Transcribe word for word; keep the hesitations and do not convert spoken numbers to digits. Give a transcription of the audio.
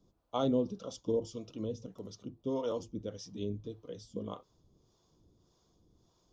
Ha inoltre trascorso un trimestre come scrittore ospite residente presso la